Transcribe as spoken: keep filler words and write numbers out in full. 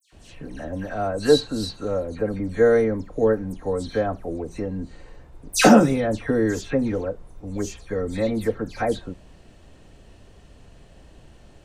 And uh, this is uh, going to be very important, for example, within the anterior cingulate, in which there are many different types of